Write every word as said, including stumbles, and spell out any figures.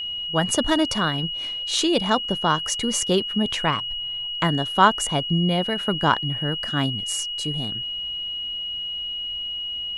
Once upon a time, she had helped the fox to escape from a trap, and the fox had never forgotten her kindness to him.